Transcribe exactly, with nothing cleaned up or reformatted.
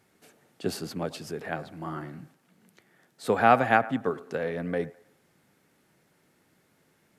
just as much as it has mine. So have a happy birthday, and may